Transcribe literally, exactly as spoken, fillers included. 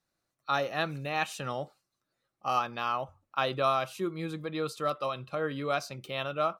I am national uh, now. I uh, shoot music videos throughout the entire U S and Canada.